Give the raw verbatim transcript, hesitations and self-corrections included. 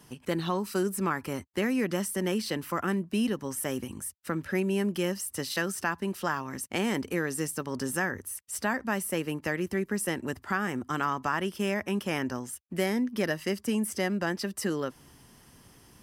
then Whole Foods Market. They're your destination for unbeatable savings. From premium gifts to show-stopping flowers and irresistible desserts. Start by saving thirty-three percent with Prime on all body care and candles. Then get a fifteen-stem bunch of tulips.